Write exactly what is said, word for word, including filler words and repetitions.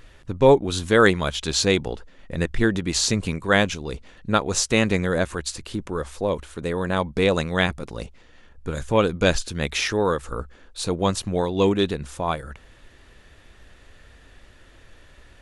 The boat was very much disabled and appeared to be sinking gradually, notwithstanding their efforts to keep her afloat, for they were now bailing rapidly. But I thought it best to make sure of her, so once more loaded and fired.